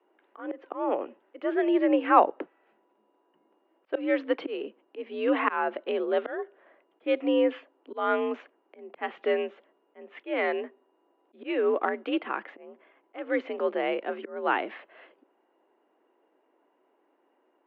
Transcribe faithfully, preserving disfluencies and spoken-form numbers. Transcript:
on its own. It doesn't need any help. So here's the tea. If you have a liver, kidneys, lungs, intestines, and skin, you are detoxing every single day of your life.